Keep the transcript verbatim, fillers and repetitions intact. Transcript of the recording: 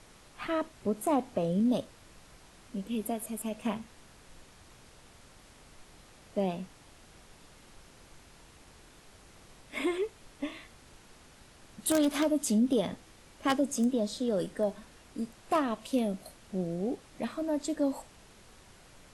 它不在北美，你可以再猜猜看。对，注意它的景点，它的景点是有一个一大片湖，然后呢，这个